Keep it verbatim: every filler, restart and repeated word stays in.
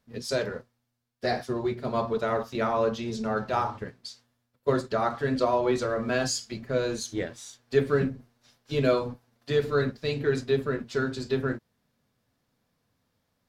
et cetera. That's where we come up with our theologies and our doctrines. Of course, doctrines always are a mess because yes, different, you know, different thinkers, different churches, different